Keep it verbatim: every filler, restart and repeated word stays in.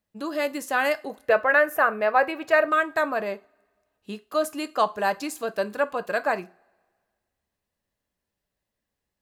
दुहें दिसाळें उक्तेपणान साम्यवादी विचार मांडटा मरे. ही कसली कपलाची स्वतंत्र पत्रकारिता!